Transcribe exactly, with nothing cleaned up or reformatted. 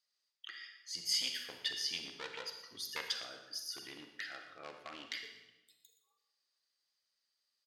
Sie zieht vom Tessin über das Pustertal bis zu den Karawanken.